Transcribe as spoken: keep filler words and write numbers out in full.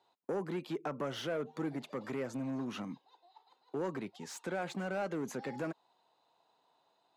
Огрики обожают прыгать по грязным лужам. Огрики страшно радуются, когда